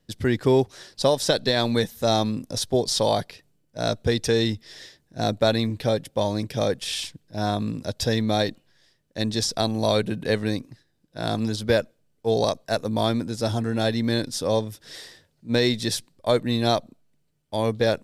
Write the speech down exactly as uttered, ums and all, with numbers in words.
is pretty cool. So I've sat down with um, a sports psych, uh, P T, uh, batting coach, bowling coach, um, a teammate, and just unloaded everything. Um, there's about all up at the moment. There's one hundred eighty minutes of me just opening up on about